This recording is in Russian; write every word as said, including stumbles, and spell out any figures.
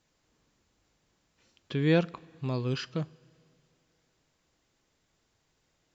тверк малышка